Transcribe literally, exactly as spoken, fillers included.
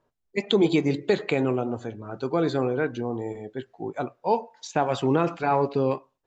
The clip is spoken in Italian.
E tu mi chiedi il perché non l'hanno fermato, quali sono le ragioni per cui... Allora, o stava su un'altra auto